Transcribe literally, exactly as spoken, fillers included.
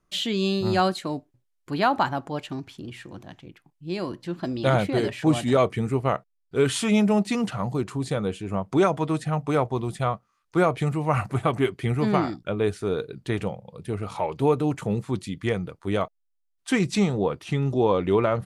试音要求不要把它播成评书的这种，也有就很明确的说的、哎、不需要评书范儿。呃，试音中经常会出现的是什么？不要波头腔，不要波头腔，不要评书范儿，不要评书范儿、嗯、呃，类似这种，就是好多都重复几遍的不要。最近我听过刘兰